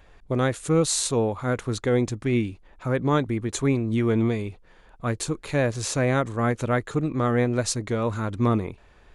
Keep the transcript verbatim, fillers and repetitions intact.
When I first saw how it was going to be, how it might be between you and me, I took care to say outright that I couldn't marry unless a girl had money.